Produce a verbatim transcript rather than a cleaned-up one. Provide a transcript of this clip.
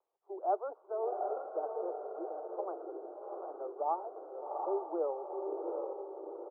Whoever sows injustice reaps flame, and the rod they will